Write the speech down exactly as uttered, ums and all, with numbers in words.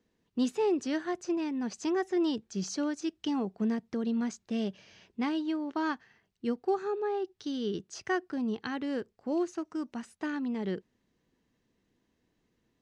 にせんじゅうはちねんのしちがつに実証実験を行っておりまして、内容は横浜駅近くにある高速バスターミナル